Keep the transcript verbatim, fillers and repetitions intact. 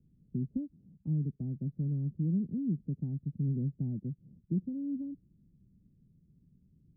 ise aylık bazda son altı yılın en yüksek artışını gösterdi. Geçen ay